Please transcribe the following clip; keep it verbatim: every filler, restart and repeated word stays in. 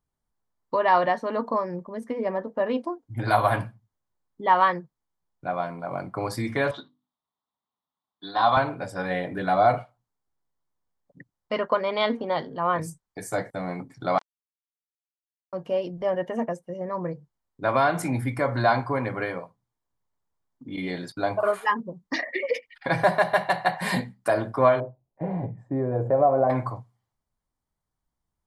Por ahora solo con, ¿cómo es que se llama tu perrito? La van, Labán. la van, la van. Como si dijeras lavan, o sea, de, de lavar. Pero con N al final, Labán. Es, exactamente, la van. Ok, ¿de dónde te sacaste ese nombre? Labán significa blanco en hebreo. Y él es blanco. Perro blanco. Tal cual. Sí, se llama Blanco.